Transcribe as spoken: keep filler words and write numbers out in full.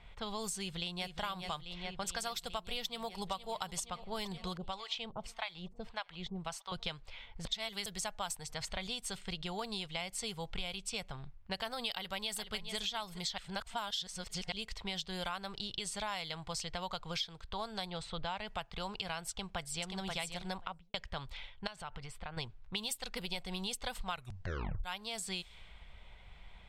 заявление Трампа. Он сказал, что по-прежнему глубоко обеспокоен благополучием австралийцев на Ближнем Востоке. Безопасность австралийцев в регионе является его приоритетом. Накануне Альбанезе поддержал вмешательство в конфликт между Ираном и Израилем после того, как Вашингтон нанес удары по трем иранским подземным ядерным объектам на западе страны. Министр Кабинета министров Марк ранее заявил,